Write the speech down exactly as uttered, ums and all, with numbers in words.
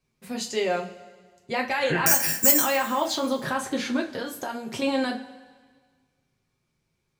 Verstehe. Ja, geil. Aber wenn euer Haus schon so krass geschmückt ist, dann klingeln